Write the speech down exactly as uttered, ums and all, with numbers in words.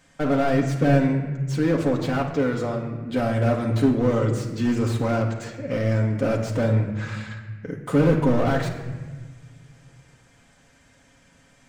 Evan, I spent three or four chapters on Giant Evan, two words, Jesus wept, and that's been critical. Actually,